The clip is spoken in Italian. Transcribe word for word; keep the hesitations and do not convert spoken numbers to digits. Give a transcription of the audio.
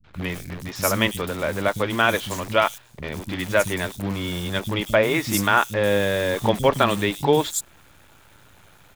il dissalamento del, dell'acqua di mare sono già eh, utilizzate in alcuni, in alcuni paesi, ma eh, comportano dei costi